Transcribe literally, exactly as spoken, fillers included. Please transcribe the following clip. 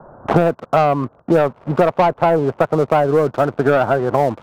can't, um, you know, you've got a flat tire and you're stuck on the side of the road trying to figure out how to get home.